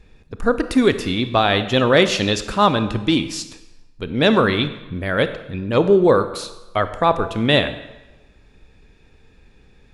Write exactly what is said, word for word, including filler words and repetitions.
The perpetuity by generation is common to beasts, but memory, merit, and noble works are proper to men.